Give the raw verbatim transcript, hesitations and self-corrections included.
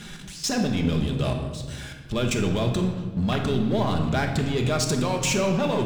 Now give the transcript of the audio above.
seventy million dollars. Pleasure to welcome Michael Wan back to the Augusta Golf Show. Hello,